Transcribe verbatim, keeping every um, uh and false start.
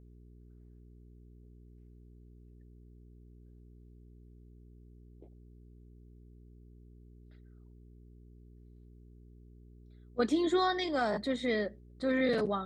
我听说那个就是就是网